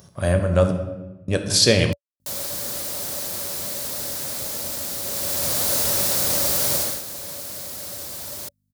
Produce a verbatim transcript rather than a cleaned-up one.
I am another, yet the same.